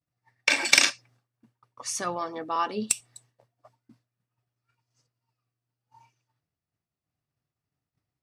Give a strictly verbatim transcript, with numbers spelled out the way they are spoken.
sew on your body.